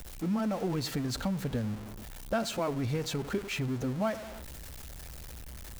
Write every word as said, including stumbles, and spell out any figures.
We might not always feel as confident. That's why we're here to equip you with the right